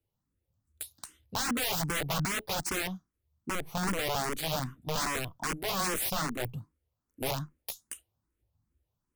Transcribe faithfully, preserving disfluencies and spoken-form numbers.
Lagos bụ obodo kacha kpọpụ na Naịjirịa mana ọ dịghị isi obodo ya.